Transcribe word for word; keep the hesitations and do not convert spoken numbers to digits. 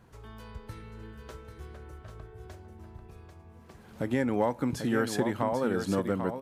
Again, welcome to Again, your City Hall. It is November